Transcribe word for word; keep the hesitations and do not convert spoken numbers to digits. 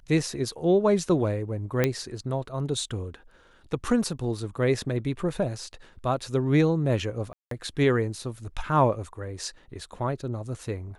This is always the way when grace is not understood. The principles of grace may be professed, but the real measure of our experience of the power of grace is quite another thing.